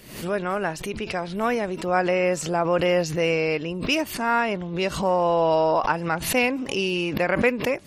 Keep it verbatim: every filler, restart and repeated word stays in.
Bueno, las típicas, ¿no?, y habituales labores de limpieza en un viejo almacén, y de repente